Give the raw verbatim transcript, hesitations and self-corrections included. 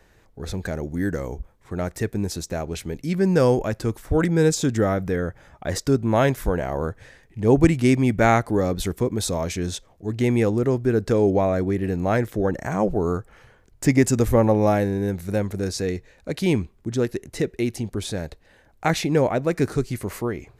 or some kind of weirdo for not tipping this establishment. Even though I took forty minutes to drive there, I stood in line for an hour. Nobody gave me back rubs or foot massages or gave me a little bit of dough while I waited in line for an hour to get to the front of the line, and then for them for them to say, Akeem, would you like to tip eighteen percent? Actually, no, I'd like a cookie for free.